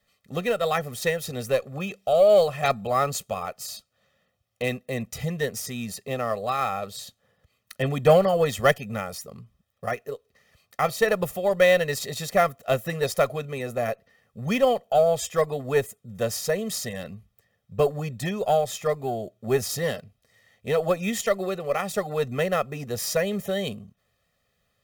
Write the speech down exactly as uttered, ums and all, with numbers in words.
looking at the life of Samson is that we all have blind spots and, and tendencies in our lives, and we don't always recognize them, right? I've said it before, man, and it's, it's just kind of a thing that stuck with me, is that we don't all struggle with the same sin, but we do all struggle with sin. You know, what you struggle with and what I struggle with may not be the same thing,